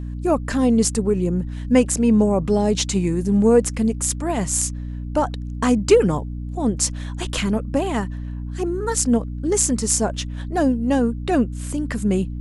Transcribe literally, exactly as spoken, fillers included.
Your kindness to William makes me more obliged to you than words can express. But I do not want, I cannot bear. I must not listen to such. No, no, don't think of me.